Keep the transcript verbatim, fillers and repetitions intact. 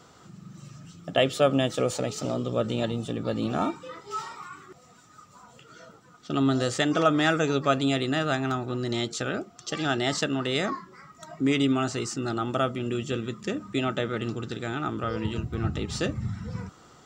Types of natural செலெக்ஷனில் வந்து பார்த்திங்க அப்படின்னு சொல்லி பார்த்தீங்கன்னா ஸோ நம்ம இந்த சென்டரில் மேலே இருக்குது பார்த்திங்க அப்படின்னா இதாங்க நமக்கு வந்து நேச்சர் சரிங்களா. நேச்சர்னுடைய மீடியமான சைஸ் இந்த number of individual with phenotype அப்படின்னு கொடுத்துருக்காங்க. Number of individual பினோடைப்ஸு